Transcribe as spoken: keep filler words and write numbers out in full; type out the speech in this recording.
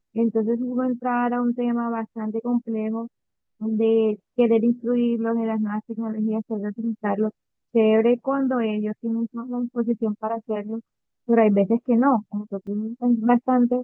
Entonces hubo entrar a un tema bastante complejo de querer incluirlos en las nuevas tecnologías, querer utilizarlos. Chévere cuando ellos tienen toda la disposición para hacerlo, pero hay veces que no. Entonces es bastante